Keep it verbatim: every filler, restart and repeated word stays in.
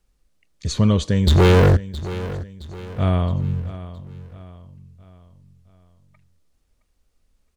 it's one of those things where um,